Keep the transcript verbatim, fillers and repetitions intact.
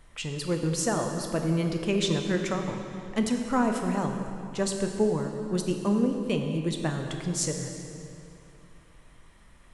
Actions were themselves but an indication of her trouble, and her cry for help just before was the only thing he was bound to consider.